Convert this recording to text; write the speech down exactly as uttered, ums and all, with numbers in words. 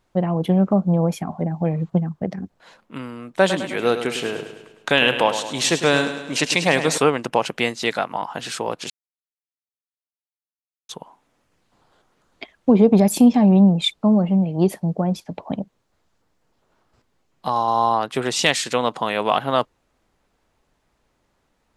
回答，我就是告诉你我想回答或者是不想回答。嗯，但是你觉得就是跟人保持，你是跟你是倾向于跟所有人都保持边界感吗？还是说只是做？我觉得比较倾向于你是跟我是哪一层关系的朋友。啊，就是现实中的朋友，网上的